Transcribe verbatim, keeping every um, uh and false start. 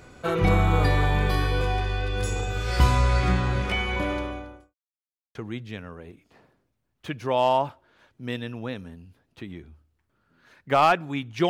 To regenerate, to draw men and women to you. God, we join